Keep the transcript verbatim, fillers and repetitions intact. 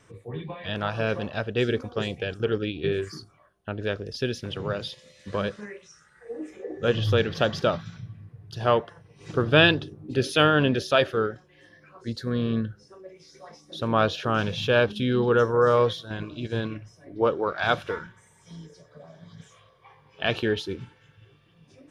and I have an affidavit of complaint that literally is not exactly a citizen's arrest, but legislative type stuff to help prevent, discern, and decipher between somebody's trying to shaft you or whatever else, and even what we're after. Accuracy.